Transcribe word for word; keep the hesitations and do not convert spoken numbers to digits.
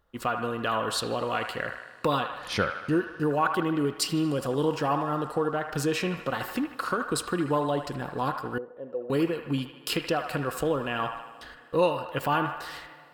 five million dollars, so what do I care? But sure, you're you're walking into a team with a little drama around the quarterback position, but I think Kirk was pretty well liked in that locker room. And the way that we kicked out Kendra Fuller now, oh, if I'm